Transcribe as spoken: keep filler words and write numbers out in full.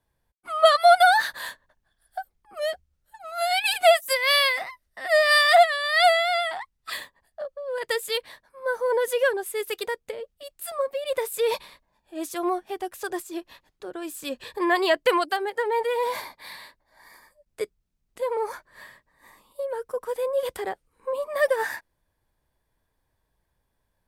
魔物？む、無理です。私、魔法の授業の成績だっていつもビリだし、詠唱も下手くそだし、ドロいし、何やってもダメダメで。で、でも、今ここで逃げたらみんなが。